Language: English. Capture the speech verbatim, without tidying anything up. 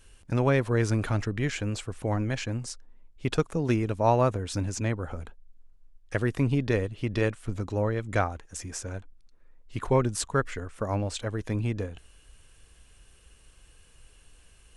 In the way of raising contributions for foreign missions, he took the lead of all others in his neighborhood. Everything he did, he did for the glory of God, as he said. He quoted scripture for almost everything he did.